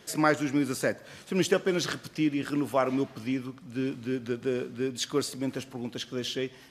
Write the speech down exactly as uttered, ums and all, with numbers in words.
mais de dois mil e dezassete. senhor Ministro, é apenas repetir e renovar o meu pedido de, de, de, de, de esclarecimento das perguntas que deixei